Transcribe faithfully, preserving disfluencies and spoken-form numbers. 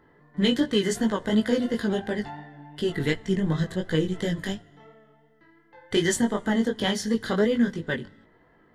નહીં તો તેજસના પપ્પાને કઈ રીતે ખબર પડે કે એક વ્યક્તિનું મહત્વ કઈ રીતે અંકાય? તેજસના પપ્પાને તો ક્યાંય સુધી ખબર નહોતી પડી